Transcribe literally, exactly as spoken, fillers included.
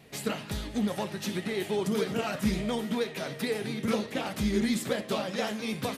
Una volta ci vedevo due prati, non due cantieri bloccati rispetto agli anni passati.